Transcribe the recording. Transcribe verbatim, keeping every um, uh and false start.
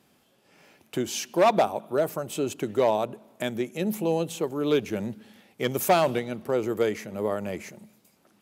to scrub out references to God and the influence of religion in the founding and preservation of our nation.